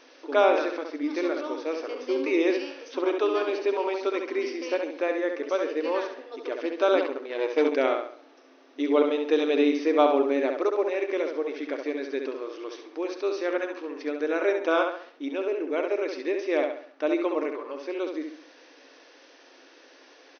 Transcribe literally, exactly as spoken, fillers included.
cada vez se faciliten las cosas a los ceutíes, sobre todo en este momento de crisis sanitaria que padecemos y que afecta a la economía de Ceuta. Igualmente, el M R I C va a volver a proponer que las bonificaciones de todos los impuestos se hagan en función de la renta y no del lugar de residencia, tal y como reconocen los